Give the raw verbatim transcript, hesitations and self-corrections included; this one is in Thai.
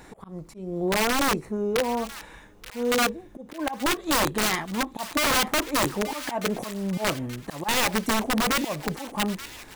ความจริงเว้ยคือคือกูพูดแล้วพูดอีกอ่ะพอพูดแล้วพูดอีกกูก็กลายเป็นคนบ่นแต่ว่าจริงๆกูไม่ได้บ่นกูพูดความ